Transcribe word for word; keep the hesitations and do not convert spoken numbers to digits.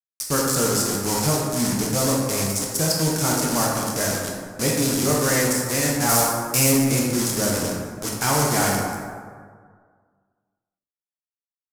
Spurt Services will help you develop a successful content marketing strategy, making your brand stand out and increase revenue with our guidance.